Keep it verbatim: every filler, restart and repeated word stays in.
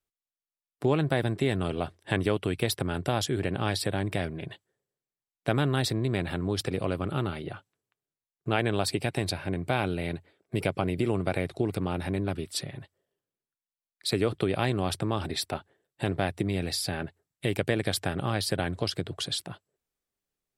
Puolen päivän tienoilla hän joutui kestämään taas yhden Aes Sedain käynnin. Tämän naisen nimen hän muisteli olevan Anaija. Nainen laski kätensä hänen päälleen, mikä pani vilun väreet kulkemaan hänen lävitseen. Se johtui ainoasta mahdista, hän päätti mielessään, eikä pelkästään Aes Sedain kosketuksesta.